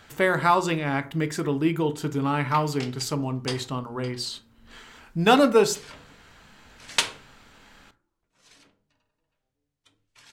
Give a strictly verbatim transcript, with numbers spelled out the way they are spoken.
Fair Housing Act makes it illegal to deny housing to someone based on race. None of this...